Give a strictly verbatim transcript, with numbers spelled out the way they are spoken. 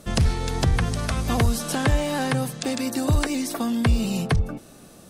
I was tired of baby do this for me.